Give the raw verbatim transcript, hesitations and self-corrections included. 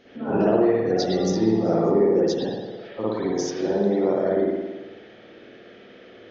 nawe bagenzi bawe bajya bakwibasira niba ari